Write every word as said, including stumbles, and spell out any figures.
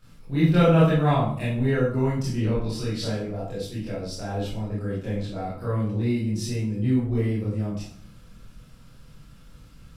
We've done nothing wrong, and we are going to be hopelessly excited about this because that is one of the great things about growing the league and seeing the new wave of young teams.